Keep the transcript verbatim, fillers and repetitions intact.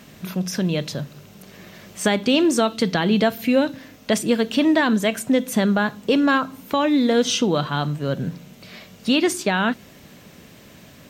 funktionierte. Seitdem sorgte Dalli dafür, dass ihre Kinder am sechsten Dezember immer volle Schuhe haben würden. Jedes Jahr